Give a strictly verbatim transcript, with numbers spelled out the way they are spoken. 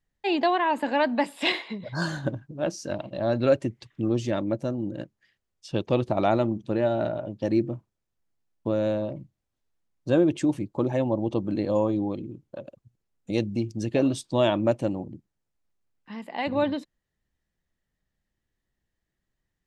يدوّر على ثغرات بس. بس يعني دلوقتي التكنولوجيا عامةً سيطرت على العالم بطريقة غريبة، وزي ما بتشوفي كل حاجة مربوطة بالAI والحاجات دي، الذكاء الاصطناعي عامةً وال هاسألك برضه س